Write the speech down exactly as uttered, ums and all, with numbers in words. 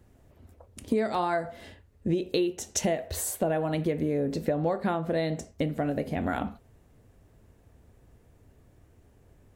Here are the eight tips that I want to give you to feel more confident in front of the camera.